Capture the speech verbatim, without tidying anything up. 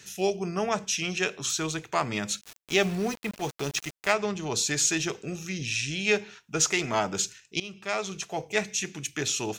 fogo não atinja os seus equipamentos. E é muito importante que cada um de vocês seja um vigia das queimadas. E em caso de qualquer tipo de pessoa